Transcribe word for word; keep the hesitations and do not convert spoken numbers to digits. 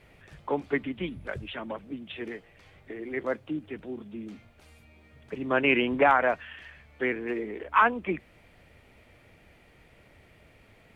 competitiva, diciamo, a vincere eh, le partite pur di rimanere in gara per eh, anche il